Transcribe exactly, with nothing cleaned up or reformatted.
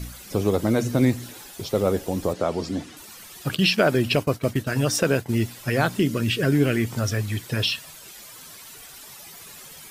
dolgokat megnehezíteni, és legalább egy ponttal távozni. A kisvárdai csapatkapitány azt szeretné, a játékban is előrelépne az együttes.